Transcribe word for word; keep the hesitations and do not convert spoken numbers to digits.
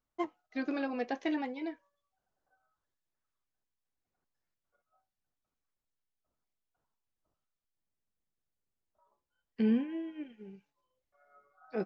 Creo que me lo comentaste en la mañana. Mm, ok.